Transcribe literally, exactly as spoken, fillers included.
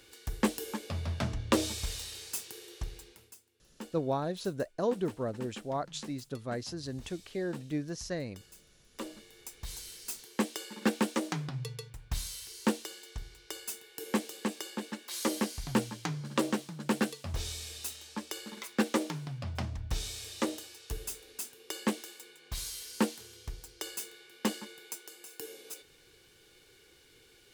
The wives of the elder brothers watched these devices and took care to do the same.